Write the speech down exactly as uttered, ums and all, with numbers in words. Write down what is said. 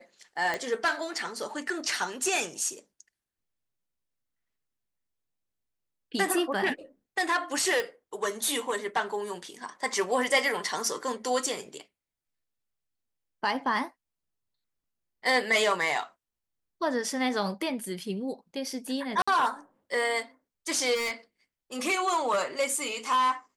呃，就是办公场所会更常见一些。笔记本，但它不是文具或者是办公用品哈，它只不过是在这种场所更多见一点。白板？嗯，没有没有。或者是那种电子屏幕、电视机那种。哦，呃，就是你可以问我类似于它